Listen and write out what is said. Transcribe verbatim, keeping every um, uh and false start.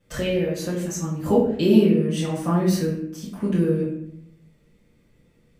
très euh, seule face à un micro. Et euh, j'ai enfin eu ce petit coup de